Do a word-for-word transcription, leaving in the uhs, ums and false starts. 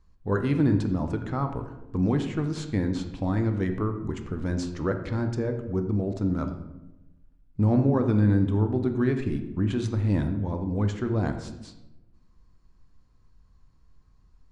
or even into melted copper, the moisture of the skin supplying a vapor which prevents direct contact with the molten metal. No more than an endurable degree of heat reaches the hand while the moisture lasts.